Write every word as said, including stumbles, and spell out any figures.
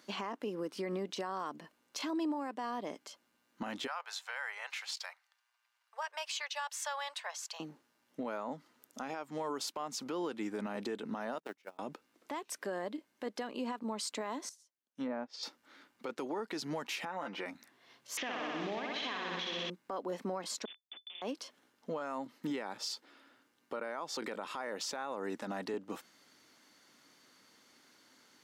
Happy with your new job. Tell me more about it. My job is very interesting. What makes your job so interesting? Well, I have more responsibility than I did at my other job. That's good, but don't you have more stress? Yes, but the work is more challenging. So, more challenging, but with more stress, right? Well, yes, but I also get a higher salary than I did before.